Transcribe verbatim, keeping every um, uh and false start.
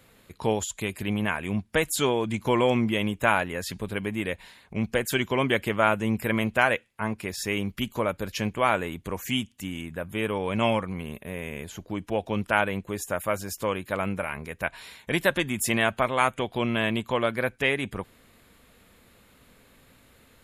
cosche criminali. Un pezzo di Colombia in Italia, si potrebbe dire, un pezzo di Colombia che va ad incrementare, anche se in piccola percentuale, i profitti davvero enormi eh, su cui può contare in questa fase storica l'Andrangheta. Rita Pedizzi ne ha parlato con Nicola Gratteri,